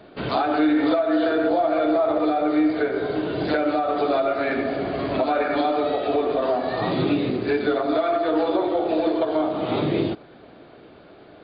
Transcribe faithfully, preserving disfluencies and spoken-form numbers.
आज मेरी गुजारिश है, दुआ है अल्लाह रब्बुल आलमीन से कि अल्लाह रब्बुल आलमीन हमारी नमाजों को कबूल फरमा, जैसे रमजान के रोजों को कबूल फरमा।